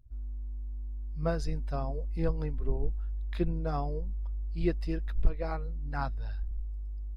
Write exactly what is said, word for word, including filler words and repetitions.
Mas então ele lembrou que não ia ter que pagar nada.